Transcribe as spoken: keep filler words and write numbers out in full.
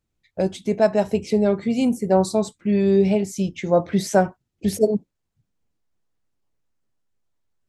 Euh, tu t'es pas perfectionné en cuisine, c'est dans le sens plus healthy, tu vois, plus sain, plus sain.